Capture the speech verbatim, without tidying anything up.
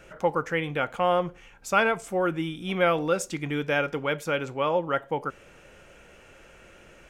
poker training dot com. Sign up for the email list. You can do that at the website as well, Rec Poker.